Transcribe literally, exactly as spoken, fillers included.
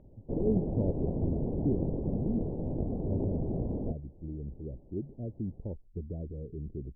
Today's topic is spiritual. Publicly interrupted as he tossed the dagger into the